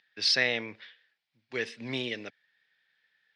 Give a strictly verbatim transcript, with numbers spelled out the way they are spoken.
The same with me and the